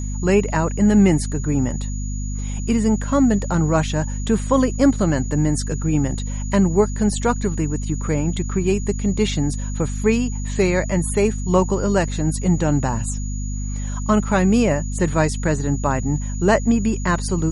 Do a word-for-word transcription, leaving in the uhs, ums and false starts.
laid out in the Minsk Agreement. It is incumbent on Russia to fully implement the Minsk Agreement and work constructively with Ukraine to create the conditions for free, fair, and safe local elections in Donbass. On Crimea, said Vice President Biden, "Let me be absolute